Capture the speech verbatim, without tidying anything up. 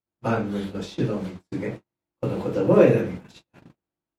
番組の主の見告げ、この言葉を選びました。